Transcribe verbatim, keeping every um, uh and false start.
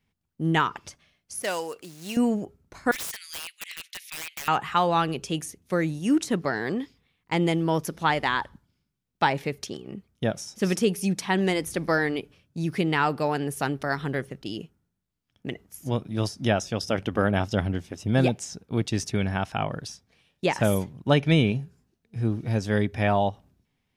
not. So you personally would have to find out how long it takes for you to burn and then multiply that by fifteen. Yes. So if it takes you ten minutes to burn, you can now go in the sun for one hundred fifty minutes. Well, you'll yes, you'll start to burn after one hundred fifty minutes, yes. which is two and a half hours. Yes. So like me, who has very pale